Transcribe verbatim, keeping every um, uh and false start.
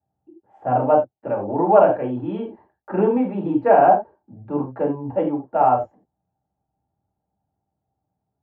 सर्वत्र उर्वरकैः कृमिभिः च दुर्गन्धयुक्ता अस्ति।